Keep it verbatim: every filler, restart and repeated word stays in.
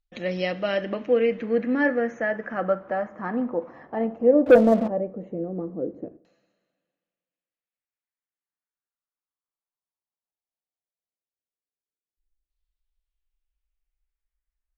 રહ્યા બાદ બપોરે ધોધમાર વરસાદ ખાબકતા સ્થાનિકો અને ખેડૂતોમાં ભારે ખુશીનો માહોલ છે.